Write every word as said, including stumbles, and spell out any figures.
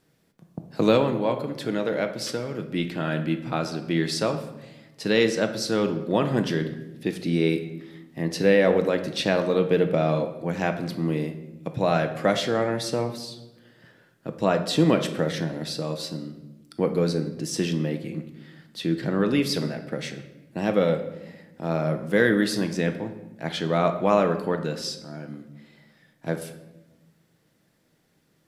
Hello and welcome to another episode of Be Kind, Be Positive, Be Yourself. Today is episode one hundred fifty-eight, and today I would like to chat a little bit about what happens when we apply pressure on ourselves, apply too much pressure on ourselves, and what goes into decision making to kind of relieve some of that pressure. And I have a, a very recent example. Actually, while I record this, I'm, I've